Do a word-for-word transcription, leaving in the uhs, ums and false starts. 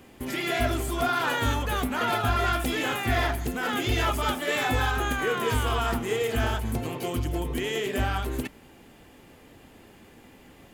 Dinheiro suado, nada bala minha fé. Na minha favela, eu desço a ladeira, não tô de bobeira.